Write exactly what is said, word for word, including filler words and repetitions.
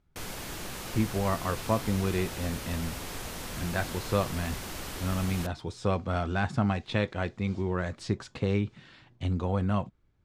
People are, are fucking with it, and, and and that's what's up, man. You know what I mean? That's what's up. Uh, last time I checked, I think we were at six K and going up.